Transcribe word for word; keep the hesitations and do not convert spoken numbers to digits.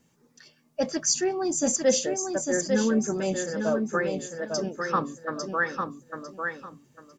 It's extremely suspicious extremely that there's no information about brains that didn't come from a brain.